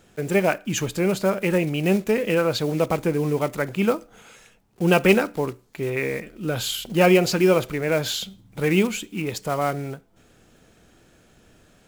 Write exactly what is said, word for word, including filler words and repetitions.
entrega y su estreno era inminente, era la segunda parte de Un lugar tranquilo. Una pena porque las, ya habían salido las primeras reviews y estaban